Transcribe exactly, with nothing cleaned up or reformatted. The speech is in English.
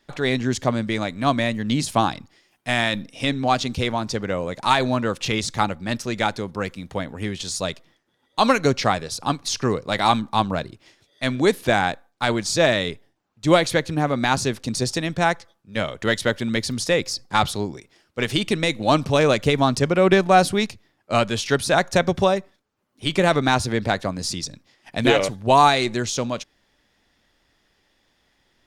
Doctor Andrews coming and being like, no, man, your knee's fine. And him watching Kayvon Thibodeau, like, I wonder if Chase kind of mentally got to a breaking point where he was just like, I'm going to go try this. I'm screw it. Like, I'm I'm ready. And with that, I would say, do I expect him to have a massive, consistent impact? No. Do I expect him to make some mistakes? Absolutely. But if he can make one play like Kayvon Thibodeau did last week, uh, the strip sack type of play, he could have a massive impact on this season. And that's yeah. why there's so much